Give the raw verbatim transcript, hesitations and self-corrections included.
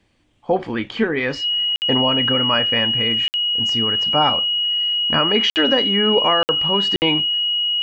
hopefully curious, and want to go to my fan page and see what it's about. Now make sure that you are posting